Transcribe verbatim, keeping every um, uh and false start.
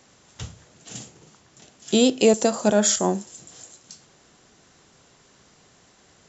и это хорошо